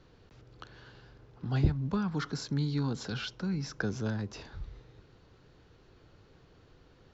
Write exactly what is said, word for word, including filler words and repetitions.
моя бабушка смеется что и сказать